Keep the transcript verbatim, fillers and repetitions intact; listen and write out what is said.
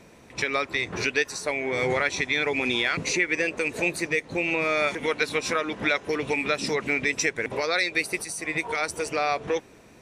celelalte județe sau orașe din România și evident în funcție de cum se vor desfășura lucrurile acolo vom da și ordinul de începere. Valoarea investiției se ridică astăzi la